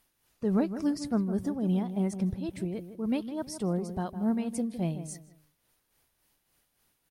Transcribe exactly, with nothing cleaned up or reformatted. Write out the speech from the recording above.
The recluse from Lithuania and his compatriot were making up stories about mermaids and fays.